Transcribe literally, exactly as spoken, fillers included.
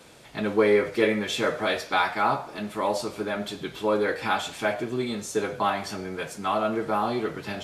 and a way of getting the share price back up, and for also for them to deploy their cash effectively instead of buying something that's not undervalued or potentially